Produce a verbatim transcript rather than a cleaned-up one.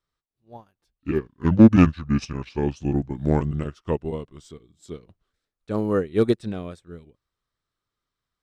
want. Yeah, and we'll be introducing ourselves a little bit more in the next couple episodes, so don't worry, you'll get to know us real well.